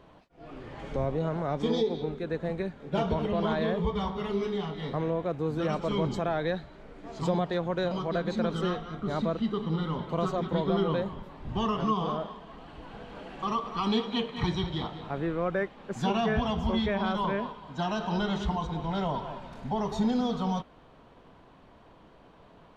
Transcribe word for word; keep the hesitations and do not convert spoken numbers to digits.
तो अभी हम आप लोगों को घूम के देखेंगे कौन कौन आया है। हम लोगों का दोस्त यहाँ पर बहुत सारा आ गया। जोमाटे होडा की तरफ से यहाँ पर थोड़ा सा प्रोग्राम हो रहे हैं। अभी बहुत एक सूखे हाथ में